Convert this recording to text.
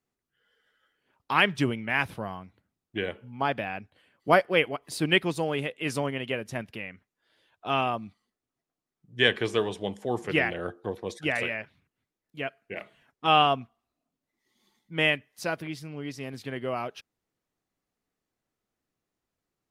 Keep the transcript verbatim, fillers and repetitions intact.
I'm doing math wrong. Yeah. My bad. Why, wait, what, so Nichols only is only going to get a tenth game. Um, yeah, because there was one forfeit yeah, in there, Northwestern yeah, State. Yeah, yeah. Yep. Yeah. Um, man, Southeastern Louisiana is going to go out.